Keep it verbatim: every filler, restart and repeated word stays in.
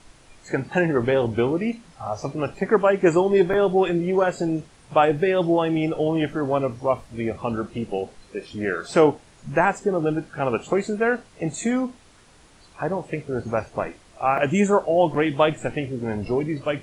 competitive availability. Uh, something like TinkerBike is only available in the U S, and by available I mean only if you're one of roughly one hundred people this year. So that's going to limit kind of the choices there. And two, I don't think they're the best bike. Uh, these are all great bikes. I think you're going to enjoy these bikes